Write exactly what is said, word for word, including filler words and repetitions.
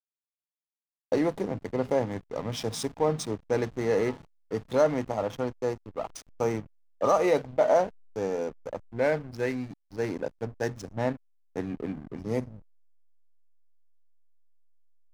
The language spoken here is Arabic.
ايوه كده، انت كده فاهم، هي بتبقى ماشيه في سيكونس، والتالت هي ايه، اترمت علشان التالت يبقى احسن. طيب رايك بقى في في افلام زي زي الافلام بتاعت زمان، ال- ال- اللي هي